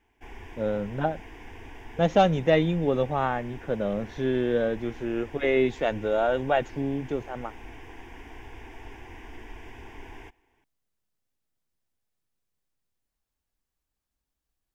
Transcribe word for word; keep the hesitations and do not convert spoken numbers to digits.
嗯，那那像你在英国的话，你可能是就是会选择外出就餐吗？